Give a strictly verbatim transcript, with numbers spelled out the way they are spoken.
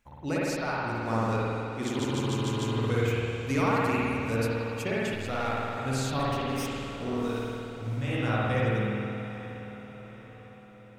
Let's start with one that is perversion. The idea that churches are misogynistic or that men are better than